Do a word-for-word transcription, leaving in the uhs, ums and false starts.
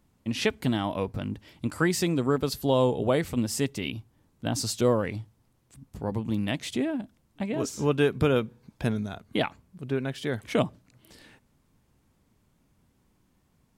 and Ship Canal opened, increasing the river's flow away from the city. That's a story. Probably next year, I guess. We'll, we'll do put a pin in that. Yeah. We'll do it next year. Sure.